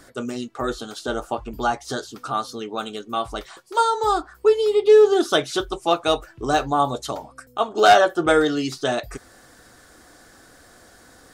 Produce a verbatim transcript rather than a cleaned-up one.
the main person instead of fucking Black Zetsu constantly running his mouth like, Mama, we need to do this. Like, shut the fuck up, let Mama talk. I'm glad at the very least that